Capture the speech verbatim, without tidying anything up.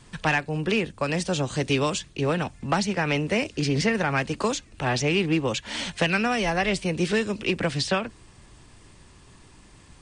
para cumplir con estos objetivos y, bueno, básicamente, y sin ser dramáticos, para seguir vivos. Fernando Valladares, científico y profesor